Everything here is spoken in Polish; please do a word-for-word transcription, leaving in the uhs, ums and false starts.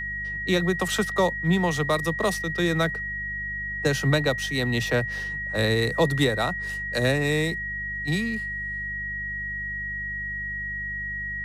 I jakby to wszystko, mimo że bardzo proste, to jednak też mega przyjemnie się e, odbiera. E, I